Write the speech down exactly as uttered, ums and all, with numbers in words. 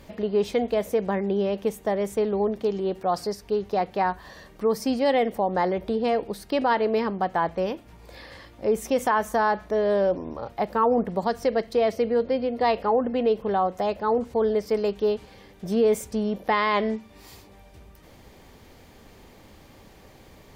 Application कैसे भरनी है, किस तरह से लोन के लिए प्रोसेस के क्या क्या प्रोसीजर एंड फॉर्मेलिटी है, उसके बारे में हम बताते हैं। इसके साथ साथ अकाउंट, बहुत से बच्चे ऐसे भी होते हैं जिनका अकाउंट भी नहीं खुला होता है। अकाउंट खोलने से लेके जीएसटी, पैन,